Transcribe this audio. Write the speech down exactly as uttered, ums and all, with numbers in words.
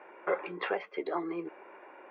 are interested only in